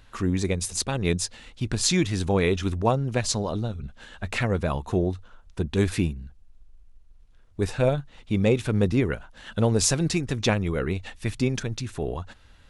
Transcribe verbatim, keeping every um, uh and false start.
cruise against the Spaniards, he pursued his voyage with one vessel alone, a caravel called the Dauphine. With her he made for Madeira, and on the seventeenth of January, fifteen twenty-four,